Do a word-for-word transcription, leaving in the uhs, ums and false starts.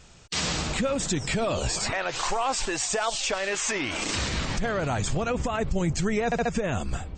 Coast to coast and across the South China Sea. Paradise one oh five point three F M.